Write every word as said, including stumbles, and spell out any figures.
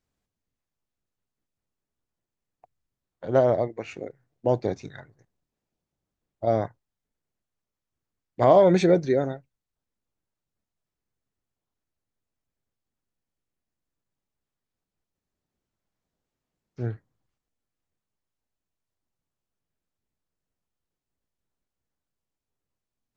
لا لا، اكبر شويه، اربعة وتلاتين يعني. اه. ما هو مشي بدري انا. مم.